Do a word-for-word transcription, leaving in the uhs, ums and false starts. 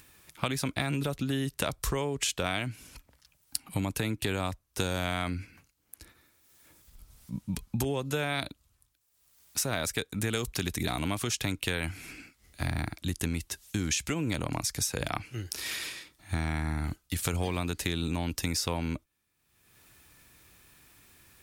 har liksom ändrat lite approach där. Om man tänker att eh, b- både så här, jag ska dela upp det lite grann. Om man först tänker eh, lite mitt ursprung eller vad man ska säga. Mm. Eh, i förhållande till någonting som